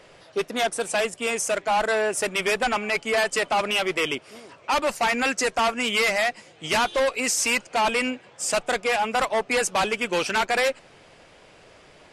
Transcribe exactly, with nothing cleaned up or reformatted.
इतनी एक्सरसाइज की सरकार से निवेदन हमने किया है, चेतावनियां भी दे ली। अब फाइनल चेतावनी ये है, या तो इस शीतकालीन सत्र के अंदर ओपीएस बहाली की घोषणा करे